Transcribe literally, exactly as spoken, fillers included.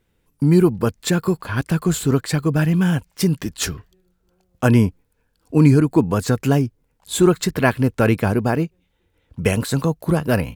मेरो बच्चाको खाताको सुरक्षाको बारेमा चिन्तित छु अनि उनीहरूको बचतलाई सुरक्षित राख्ने तरिकाहरूबारे ब्याङ्कसँग कुरा गरेँ।